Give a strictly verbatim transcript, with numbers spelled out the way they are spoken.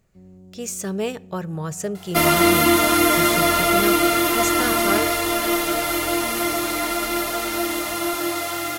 कि समय और मौसम की मार ने उसे कितना खस्ता हाल